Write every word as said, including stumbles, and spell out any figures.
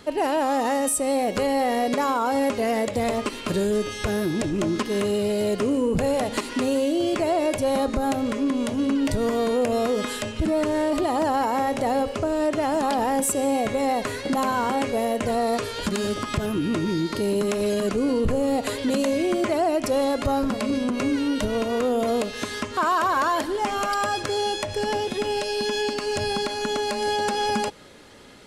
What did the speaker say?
रसरलारद हृत्पङ्करुह नीरजबन्धो Prahlad परसरलारद हृत्पङ्करुह नीरजबन्धो आह्लाद